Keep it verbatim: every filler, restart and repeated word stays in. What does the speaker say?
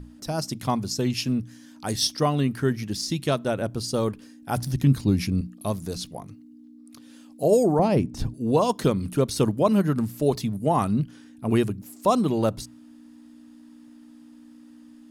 fantastic conversation. I strongly encourage you to seek out that episode after the conclusion of this one. All right, welcome to episode one hundred forty-one, and we have a fun little episode